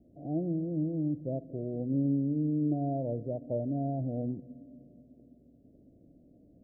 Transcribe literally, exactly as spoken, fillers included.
أنفقوا مما رزقناهم